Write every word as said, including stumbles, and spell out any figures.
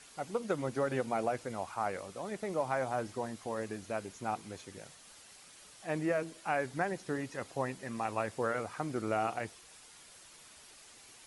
I've lived the majority of my life in Ohio. The only thing Ohio has going for it is that it's not Michigan. And yet, I've managed to reach a point in my life where, alhamdulillah, I